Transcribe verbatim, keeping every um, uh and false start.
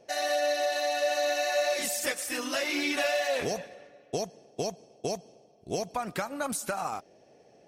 Hey, sexy lady. Op, op, op, op, op aan Gangnam Style.